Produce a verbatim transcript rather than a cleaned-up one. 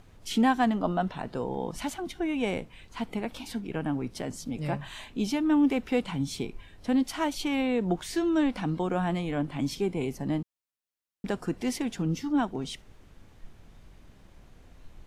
지나가는 것만 봐도 사상 초유의 사태가 계속 일어나고 있지 않습니까? 네. 이재명 대표의 단식, 저는 사실 목숨을 담보로 하는 이런 단식에 대해서는 더 그 뜻을 존중하고 싶